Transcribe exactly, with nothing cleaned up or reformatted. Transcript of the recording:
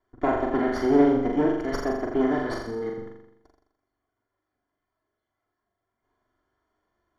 Porta per accedir a l'interior que ha estat tapiada recentment.